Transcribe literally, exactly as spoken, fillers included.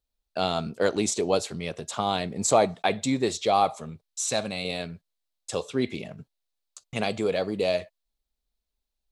Um, or at least it was for me at the time. And so I I do this job from seven a.m. till three p.m. and I do it every day.